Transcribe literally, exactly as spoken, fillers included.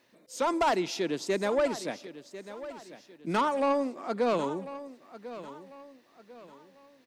Somebody should have said, now wait a second. Not long ago,